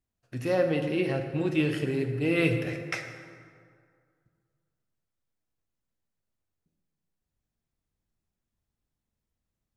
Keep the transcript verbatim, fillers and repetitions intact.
بتعمل ايه؟ هتموت يخرب بيتك.